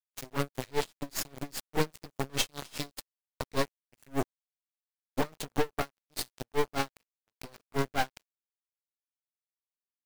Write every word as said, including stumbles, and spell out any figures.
If you want the H D series health information sheet, okay, if you want to go back, easy to go back, okay, go back.